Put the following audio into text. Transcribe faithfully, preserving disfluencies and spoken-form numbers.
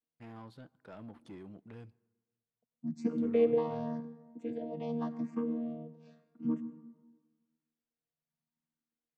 House á, cỡ một triệu một đêm. Một triệu một đêm là một triệu một đêm là cái phòng một